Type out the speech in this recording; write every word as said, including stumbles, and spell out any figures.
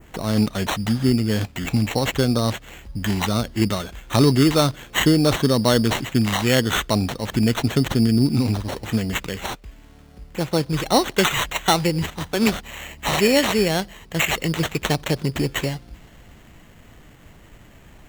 ein als diejenige, die ich nun vorstellen darf, Gesa Eberl. Hallo Gesa, schön, dass du dabei bist. Ich bin sehr gespannt auf die nächsten fünfzehn Minuten unseres offenen Gesprächs. Ja, freut mich auch, dass ich da bin. Ich freue mich sehr, sehr, dass es endlich geklappt hat mit dir, Pierre.